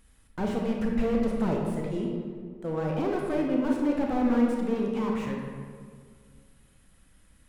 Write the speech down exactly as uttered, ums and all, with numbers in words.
"I shall be prepared to fight," said he, "though I am afraid we must make up our minds to being captured."